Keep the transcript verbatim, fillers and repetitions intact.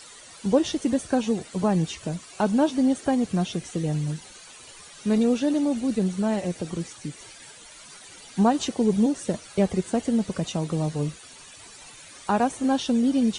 Больше тебе скажу, Ванечка, однажды не станет нашей вселенной. Но неужели мы будем, зная это, грустить? Мальчик улыбнулся и отрицательно покачал головой. А раз в нашем мире ничего